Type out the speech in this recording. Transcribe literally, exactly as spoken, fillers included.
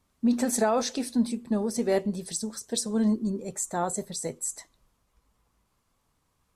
Mittels Rauschgift und Hypnose werden die Versuchspersonen in Ekstase versetzt.